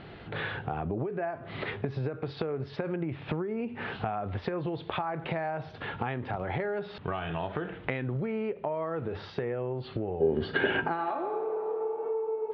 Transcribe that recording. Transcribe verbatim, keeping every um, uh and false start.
Uh, but with that, this is episode seventy-three uh, of the Sales Wolves podcast. I am Tyler Harris. Ryan Alford. And we are the Sales Wolves. Ow!